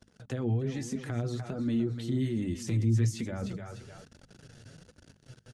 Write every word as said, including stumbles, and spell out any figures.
Até hoje, esse caso está meio que sendo investigado.